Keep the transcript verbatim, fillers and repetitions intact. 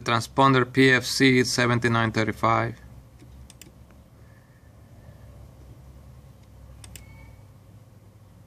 transponder P F C seventy-nine thirty-five.